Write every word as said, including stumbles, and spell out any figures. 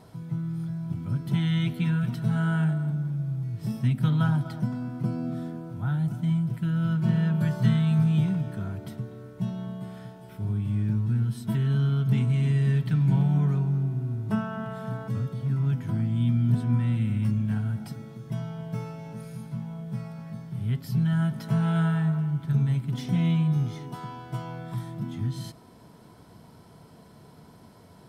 But take your time, think a lot. Why think of everything you got? For you will still be here tomorrow, but your dreams may not. It's not time to make a change. Just